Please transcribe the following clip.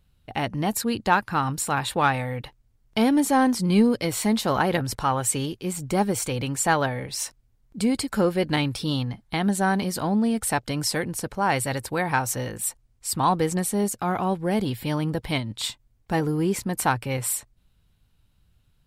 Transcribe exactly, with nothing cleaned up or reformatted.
at netsuite.com slash wired. Amazon's new essential items policy is devastating sellers. Due to covid nineteen, Amazon is only accepting certain supplies at its warehouses. Small businesses are already feeling the pinch. By Luis Matsakis.